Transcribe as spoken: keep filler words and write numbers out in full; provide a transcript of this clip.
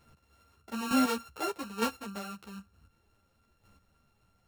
У меня есть кот и две собаки.